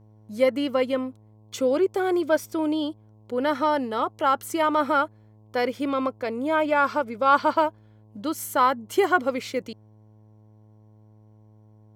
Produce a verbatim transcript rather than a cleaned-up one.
यदि वयं चोरितानि वस्तूनि पुनः न प्राप्स्यामः तर्हि मम कन्यायाः विवाहः दुस्साध्यः भविष्यति।